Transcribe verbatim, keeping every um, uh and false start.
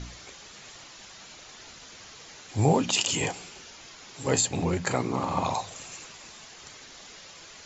мультики восьмой канал